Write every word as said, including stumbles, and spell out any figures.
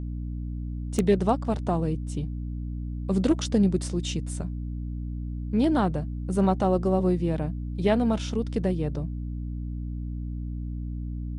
Тебе два квартала идти. Вдруг что-нибудь случится? Не надо, замотала головой Вера, я на маршрутке доеду.